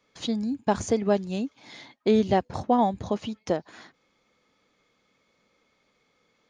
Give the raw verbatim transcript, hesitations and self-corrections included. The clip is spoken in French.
finit par s'éloigner et la proie en profite.